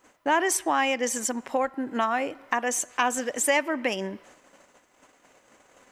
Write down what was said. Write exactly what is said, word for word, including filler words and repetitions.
That is why it is as important now as it has ever been